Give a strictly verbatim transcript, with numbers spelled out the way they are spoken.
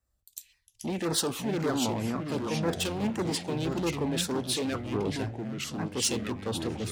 L'idrosolfuro di ammonio è commercialmente disponibile come soluzione acquosa, anche se è piuttosto costoso.